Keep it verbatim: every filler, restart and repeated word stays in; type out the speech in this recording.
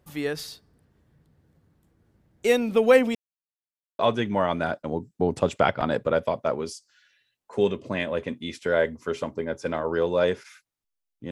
obvious in the way we. I'll dig more on that and we'll we'll touch back on it. But I thought that was cool to plant like an Easter egg for something that's in our real life.